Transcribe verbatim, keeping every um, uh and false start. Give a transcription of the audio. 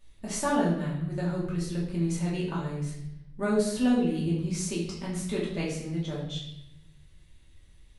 A sullen man with a hopeless look in his heavy eyes rose slowly in his seat and stood facing the judge.